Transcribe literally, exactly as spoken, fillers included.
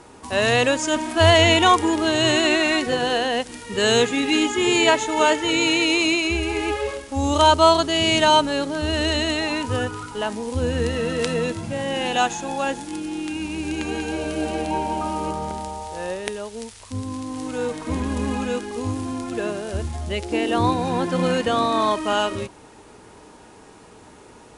Elle se fait langoureuse, de Juvisy a choisi pour aborder l'âme heureuse, l'amoureux qu'elle a choisi. Elle roucoule, coule, coule, dès qu'elle entre dans Paris.